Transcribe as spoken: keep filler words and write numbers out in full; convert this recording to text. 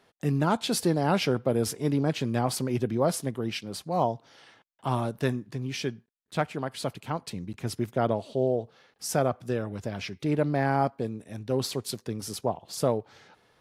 and not just in Azure, but as Andy mentioned, now some A W S integration as well, uh, then, then you should talk to your Microsoft account team, because we've got a whole setup there with Azure Data Map and, and those sorts of things as well. So